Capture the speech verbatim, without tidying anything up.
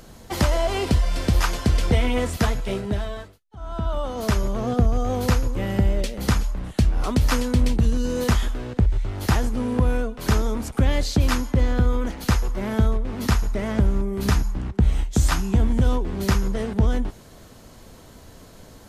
Hey, dance like ain't nothing. Oh, yeah. I'm feeling good as the world comes crashing down, down, down. See, I'm knowing that one